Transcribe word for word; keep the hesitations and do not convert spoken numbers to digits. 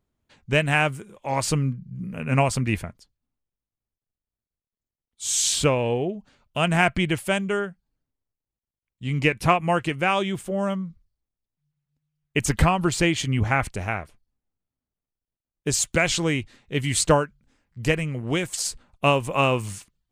than have awesome an awesome defense. So, unhappy defender, you can get top market value for him. It's a conversation you have to have, especially if you start getting whiffs of of